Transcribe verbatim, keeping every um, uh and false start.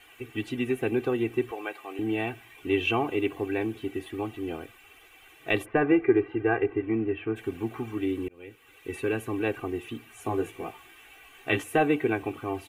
Il utilisait sa notoriété pour mettre en lumière les gens et les problèmes qui étaient souvent ignorés. Elle savait que le sida était l'une des choses que beaucoup voulaient ignorer, et cela semblait être un défi sans espoir. Elle savait que l'incompréhension